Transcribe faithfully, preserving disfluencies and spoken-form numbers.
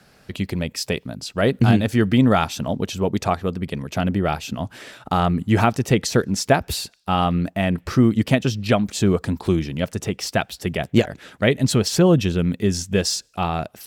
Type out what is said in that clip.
like you can make statements, right? Mm-hmm. And if you're being rational, which is what we talked about at the beginning, we're trying to be rational, um, you have to take certain steps um, and prove, you can't just jump to a conclusion. You have to take steps to get yeah. there, right? And so a syllogism is this uh,